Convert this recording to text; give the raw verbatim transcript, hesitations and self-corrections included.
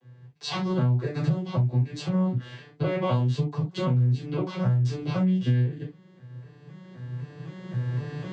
참으라고 깨끗한 밤공기처럼 너의 마음속 걱정은 진도 가라앉은 밤이길.